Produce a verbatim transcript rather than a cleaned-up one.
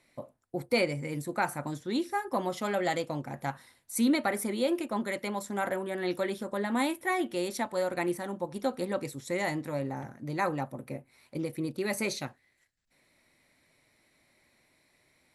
ustedes en su casa con su hija, como yo lo hablaré con Cata. Sí, me parece bien que concretemos una reunión en el colegio con la maestra y que ella pueda organizar un poquito qué es lo que sucede dentro de la, del aula, porque en definitiva es ella.